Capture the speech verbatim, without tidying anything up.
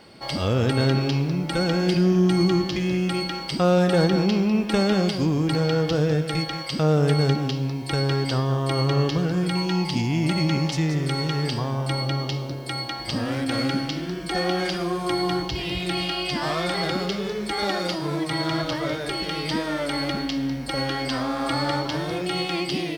अनन्तरूपिणि अनन्तगुणवति अनन्तनामनि गिरिजे मा अनन्तरूपिणि अनन्तगुणवति